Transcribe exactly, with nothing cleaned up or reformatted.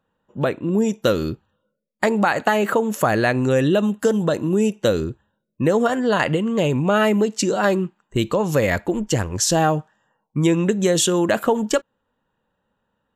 Bệnh nguy tử. Anh bại tay không phải là người lâm cơn bệnh nguy tử. Nếu hoãn lại đến ngày mai mới chữa anh thì có vẻ cũng chẳng sao. Nhưng Đức Giêsu đã không chấp